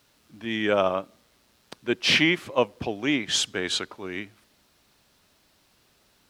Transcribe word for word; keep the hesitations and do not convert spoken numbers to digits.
the uh, the chief of police, basically,